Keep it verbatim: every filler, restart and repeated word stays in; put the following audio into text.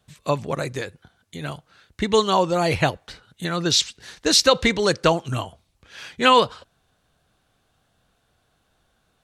of what I did. You know, people know that I helped. You know, there's, there's still people that don't know. You know,